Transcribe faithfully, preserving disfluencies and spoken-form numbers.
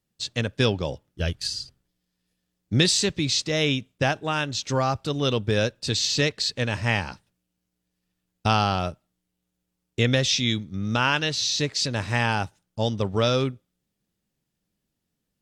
and a field goal. Yikes. Mississippi State, that line's dropped a little bit to six and a half. Uh, M S U minus six and a half on the road.